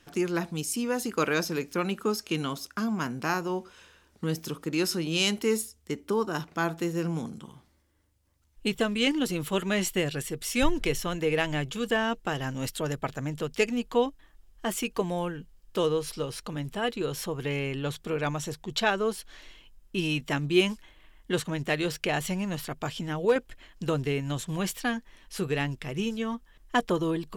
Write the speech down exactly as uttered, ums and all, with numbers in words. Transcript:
las misivas y correos electrónicos que nos han mandado nuestros queridos oyentes de todas partes del mundo. Y también los informes de recepción que son de gran ayuda para nuestro departamento técnico, así como todos los comentarios sobre los programas escuchados y también los comentarios que hacen en nuestra página web, donde nos muestran su gran cariño a todo el